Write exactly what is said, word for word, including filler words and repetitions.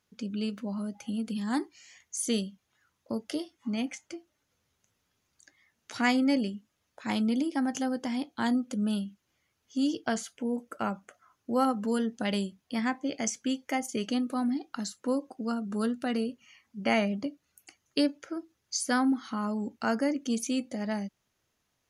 बहुत ही ध्यान से। Okay next, finally. फाइनली का मतलब होता है अंत में। ही स्पोक अप, वह बोल पड़े। यहाँ पे स्पीक का सेकेंड फॉर्म है स्पोक, वह बोल पड़े। डैड इफ सम हाउ, अगर किसी तरह।